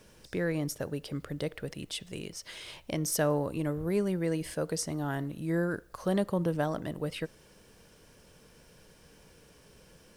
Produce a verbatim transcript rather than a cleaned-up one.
experience that we can predict with each of these. And so, you know, really, really focusing on your clinical development with your